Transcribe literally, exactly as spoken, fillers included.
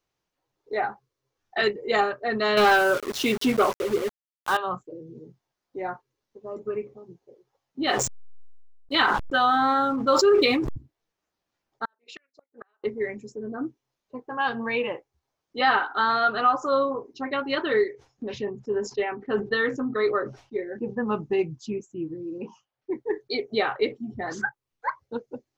Yeah. And yeah, and then uh, she she's also here. I'm also here. Yeah. Everybody come. Yes. Yeah. So um, those are the games. Uh, be sure to check them out if you're interested in them. Check them out and rate it. Yeah. Um, and also check out the other missions to this jam because there's some great work here. Give them a big juicy reading. it, yeah, if you can.